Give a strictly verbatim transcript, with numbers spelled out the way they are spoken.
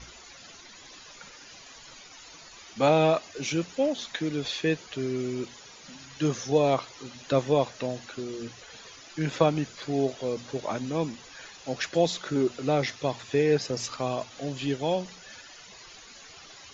Bah, je pense que le fait euh, de voir, d'avoir donc euh, une famille pour, euh, pour un homme, donc je pense que l'âge parfait, ça sera environ